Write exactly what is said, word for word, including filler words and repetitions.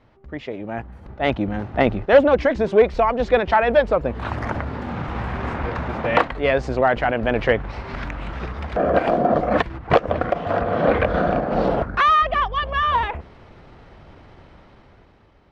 Appreciate you, man. Thank you, man. Thank you. There's no tricks this week, so I'm just gonna try to invent something. Yeah, this is where I try to invent a trick.